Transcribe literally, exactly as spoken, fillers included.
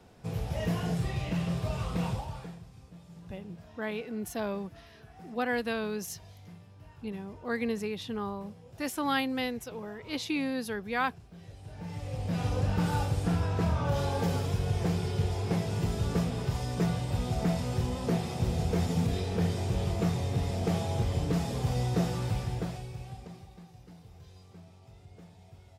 Right. And so what are those, you know, organizational disalignments or issues or bureaucracy?